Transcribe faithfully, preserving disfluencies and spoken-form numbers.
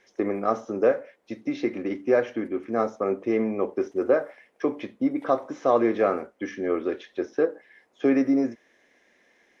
sisteminin aslında ciddi şekilde ihtiyaç duyduğu finansmanın temin noktasında da çok ciddi bir katkı sağlayacağını düşünüyoruz açıkçası. Söylediğiniz